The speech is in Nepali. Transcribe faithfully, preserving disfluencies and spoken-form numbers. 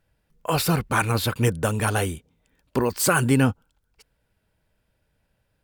असर पार्न सक्ने दङ्गालाई प्रोत्साहन दिन